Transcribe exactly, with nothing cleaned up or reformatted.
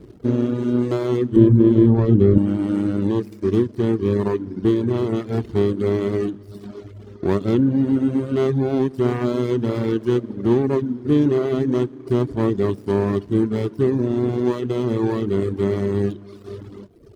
به ولن نشرك بربنا أحدا وأنه تعالى جد ربنا ما اتخذ صاحبة ولا ولدا